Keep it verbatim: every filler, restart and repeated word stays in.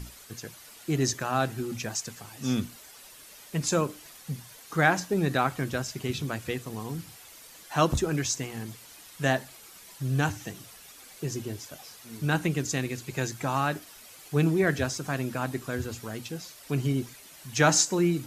It is God who justifies. Mm. And so grasping the doctrine of justification by faith alone helps you understand that nothing is against us. Mm. Nothing can stand against, because God, when we are justified and God declares us righteous, when he justly